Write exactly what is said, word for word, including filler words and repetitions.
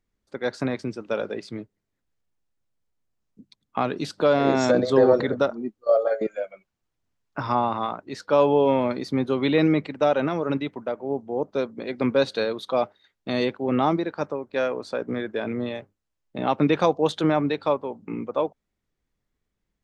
तक action action चलता रहता है इसमें। और इसका जो किरदार, तो अलग ही लेवल। हाँ हाँ, इसका वो इसमें जो विलेन में किरदार है ना वो रणदीप हुड्डा को, वो बहुत एकदम बेस्ट है उसका। एक वो नाम भी रखा था, वो क्या है, वो शायद मेरे ध्यान में है। आपने देखा हो पोस्टर में, आपने देखा हो तो बताओ।